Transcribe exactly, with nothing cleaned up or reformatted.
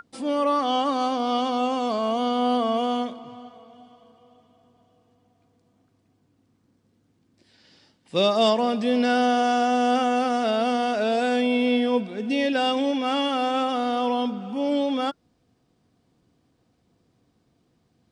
فأردنا أن يبدلهما